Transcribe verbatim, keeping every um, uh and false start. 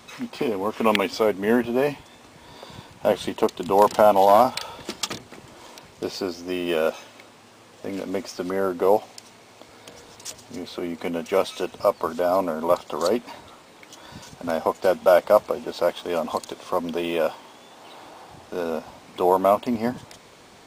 Okay, working on my side mirror today. I actually took the door panel off. This is the uh, thing that makes the mirror go. So you can adjust it up or down or left to right. And I hooked that back up. I just actually unhooked it from the, uh, the door mounting here.